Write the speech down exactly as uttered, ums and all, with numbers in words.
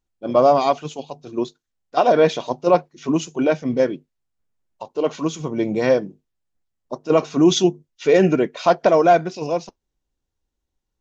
لما بقى معاه فلوس وحط فلوس. تعالى يا باشا، حط لك فلوسه كلها في مبابي، حط لك فلوسه في بلينجهام، حط لك فلوسه في اندريك حتى لو لاعب لسه صغير.